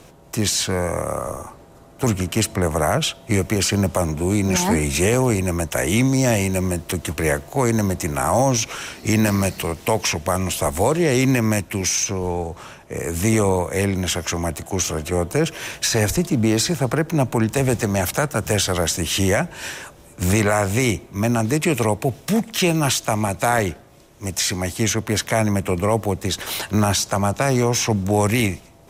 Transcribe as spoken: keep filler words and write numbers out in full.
της ε, τουρκικής πλευράς, οι οποίες είναι παντού, είναι ναι. στο Αιγαίο, είναι με τα Ήμια, είναι με το Κυπριακό, είναι με την ΑΟΣ, είναι με το τόξο πάνω στα βόρεια, είναι με τους ο, ε, δύο Έλληνες αξιωματικούς στρατιώτες. Σε αυτή την πίεση θα πρέπει να πολιτεύεται με αυτά τα τέσσερα στοιχεία, δηλαδή με έναν τέτοιο τρόπο που και να σταματάει με τις συμμαχίες οι οποίες κάνει, με τον τρόπο της να σταματάει όσο μπορεί